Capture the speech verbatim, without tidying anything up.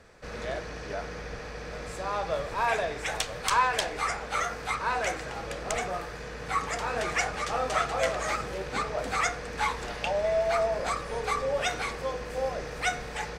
Again? Yeah. Savo, allez, Savo, allez, Savo, allez, Savo, over, allez, Savo, over, over, good boy. All right, good boy, good boy.